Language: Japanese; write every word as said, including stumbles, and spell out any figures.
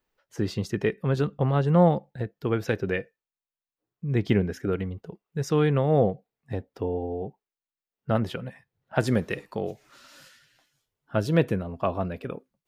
推進してて、オマージュ、オマージュの、えっと、ウェブサイトでできるんですけど、リミット。で、そういうのを、えっと、なんでしょうね。初めて、こう、初めてなのかわかんないけど、